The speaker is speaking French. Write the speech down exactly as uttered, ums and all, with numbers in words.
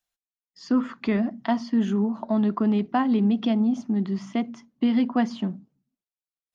Sauf que, à ce jour, on ne connaît pas les mécanismes de cette péréquation.